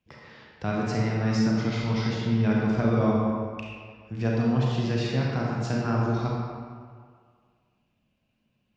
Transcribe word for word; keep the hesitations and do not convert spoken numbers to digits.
Ta wyceniana jest na przeszło sześć miliardów euro. Wiadomości ze świata, wycena W H